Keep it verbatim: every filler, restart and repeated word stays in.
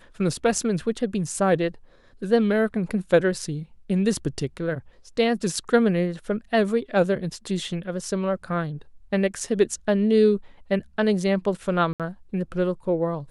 from the specimens which have been cited that the American Confederacy, in this particular, stands discriminated from every other institution of a similar kind, and exhibits a new and unexampled phenomena in the political world.